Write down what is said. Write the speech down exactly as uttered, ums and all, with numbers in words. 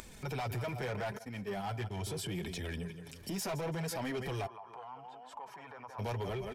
ത്തിലധികം പേർ വാക്സിനിന്റെ ആദ്യ ഡോസ് സ്വീകരിച്ചു കഴിഞ്ഞു. ഈ സബർബിന് സമീപത്തുള്ള സബർബുകൾ